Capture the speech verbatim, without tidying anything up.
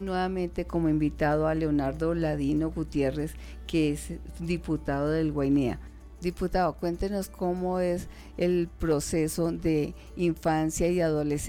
Nuevamente como invitado a Leonardo Ladino Gutiérrez, que es diputado del Guainía. Diputado, cuéntenos cómo es el proceso de infancia y adolescencia